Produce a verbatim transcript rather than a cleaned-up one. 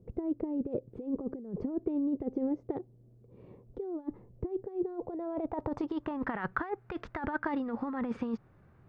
大会で全国の頂点に立ちました。今日は大会が行われた栃木県から帰ってきたばかりの誉選手。